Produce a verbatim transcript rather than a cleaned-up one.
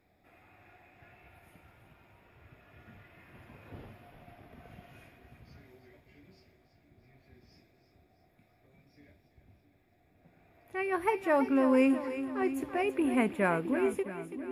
Is that your hedgehog, Louie? Oh, it's a baby hedgehog. Where is it?